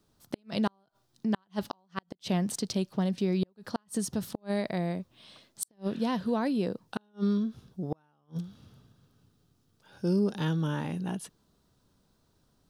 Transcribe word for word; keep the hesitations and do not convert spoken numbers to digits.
they might not, not have all had the chance to take one of your yoga classes before, or so yeah, who are you? Um, well, who am I? That's